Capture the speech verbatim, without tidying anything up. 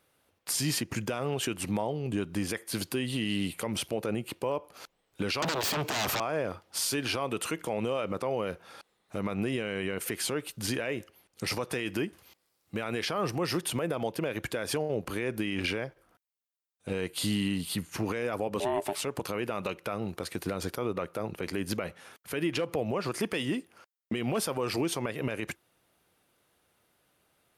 c'est plus dense, il y a du monde, il y a des activités qui, comme spontanées qui pop. Le genre d'émission que tu as à faire, c'est le genre de truc qu'on a, mettons, euh, à un moment donné, il y a un, il y a un fixeur qui te dit « Hey, je vais t'aider, mais en échange, moi, je veux que tu m'aides à monter ma réputation auprès des gens euh, qui, qui pourraient avoir besoin d'un fixeur pour travailler dans Dogtown, parce que tu es dans le secteur de Dogtown. » Fait que là, il dit « Ben, fais des jobs pour moi, je vais te les payer, mais moi, ça va jouer sur ma, ma réputation. »